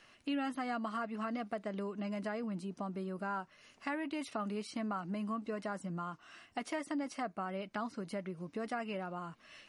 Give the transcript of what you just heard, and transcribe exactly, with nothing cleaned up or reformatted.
အီရန်ဆိုင်ရာမဟာဗျူဟာနဲ့ပတ်သက်လို့နိုင်ငံခြားရေးဝန်ကြီး Pompeo က Heritage Foundation မှာမိန့်ခွန်းပြောကြားစဉ်မှာအချက် ၁၂ ချက်ပါတဲ့တောင်းဆိုချက်တွေကိုပြောကြားခဲ့တာပါ